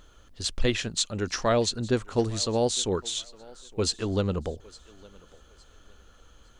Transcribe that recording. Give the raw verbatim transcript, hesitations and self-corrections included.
His patience under trials and difficulties of all sorts was illimitable.